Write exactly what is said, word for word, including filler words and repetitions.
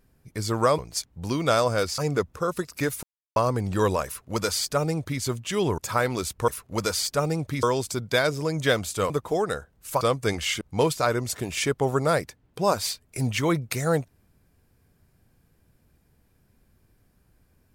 is around. Blue Nile has signed the perfect gift for mom in your life with a stunning piece of jewelry. Timeless perf with a stunning piece of pearls to dazzling gemstone in the corner. Find something sh- most items can ship overnight. Plus, enjoy guaranteed